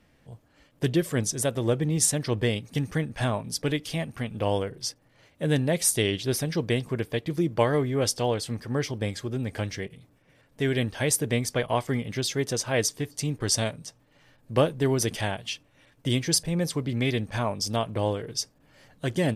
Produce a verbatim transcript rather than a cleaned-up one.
The difference is that the Lebanese central bank can print pounds, but it can't print dollars. In the next stage, the central bank would effectively borrow U S dollars from commercial banks within the country. They would entice the banks by offering interest rates as high as fifteen percent. But there was a catch. The interest payments would be made in pounds, not dollars. Again,